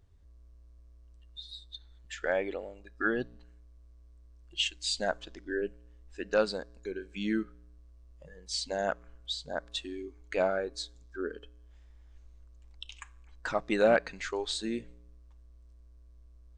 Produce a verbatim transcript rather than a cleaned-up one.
Just drag it along the grid. It should snap to the grid. If it doesn't, go to View, and then Snap, Snap to Guides, Grid. Copy that, Control C.